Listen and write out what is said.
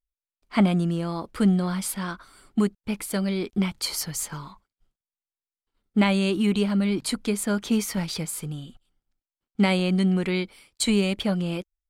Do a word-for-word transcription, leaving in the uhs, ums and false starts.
하나님이여 분노하사 뭇 백성을 낮추소서. 나의 유리함을 주께서 계수하셨으니 나의 눈물을 주의 병에